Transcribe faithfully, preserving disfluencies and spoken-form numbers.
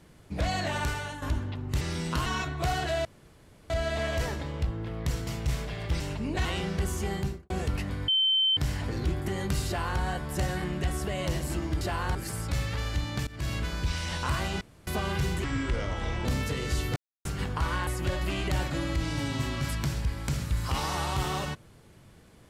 Ein bisschen Glück liegt im Schatten des Vesuvs. Ein von dir und ich weiß, es wird wieder gut.